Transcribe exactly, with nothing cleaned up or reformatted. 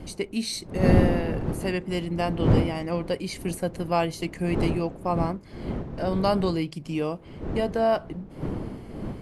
İşte iş e, sebeplerinden dolayı, yani orada iş fırsatı var, işte köyde yok falan. E, Ondan dolayı gidiyor. Ya da